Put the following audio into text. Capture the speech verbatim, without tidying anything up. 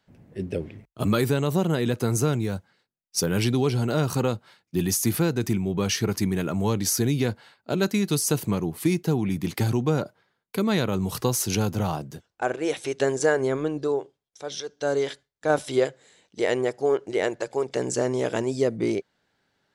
الدولي. أما إذا نظرنا إلى تنزانيا سنجد وجها آخر للاستفادة المباشرة من الأموال الصينية التي تستثمر في توليد الكهرباء، كما يرى المختص جاد رعد. الريح في تنزانيا منذ فجر التاريخ كافية لأن يكون لأن تكون تنزانيا غنية